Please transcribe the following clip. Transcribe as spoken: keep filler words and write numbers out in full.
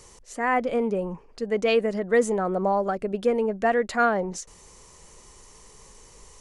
Sad ending to the day that had risen on them all like a beginning of better times.